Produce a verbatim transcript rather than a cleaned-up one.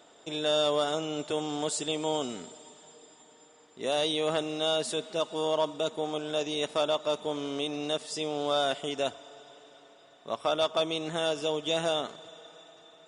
إلا وأنتم مسلمون. يا أيها الناس اتقوا ربكم الذي خلقكم من نفس واحدة وخلق منها زوجها